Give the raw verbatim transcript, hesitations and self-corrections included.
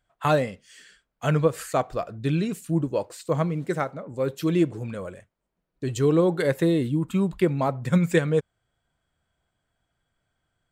हाँ, अनुभव सापला, दिल्ली फूड वॉक्स। तो हम इनके साथ ना वर्चुअली घूमने वाले हैं। तो जो लोग ऐसे यूट्यूब के माध्यम से हमें